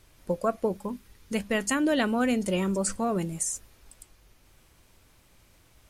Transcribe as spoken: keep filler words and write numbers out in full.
poco a poco, despertando el amor entre ambos jóvenes.